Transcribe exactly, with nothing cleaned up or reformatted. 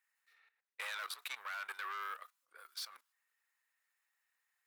And I was looking around, and there were uh, some